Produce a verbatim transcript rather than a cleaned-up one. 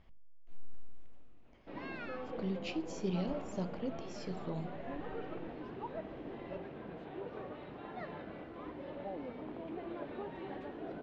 включить сериал закрытый сезон